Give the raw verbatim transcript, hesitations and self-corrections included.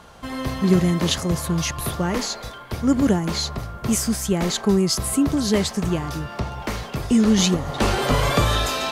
melhorando as relações pessoais, laborais e sociais com este simples gesto diário: elogiar.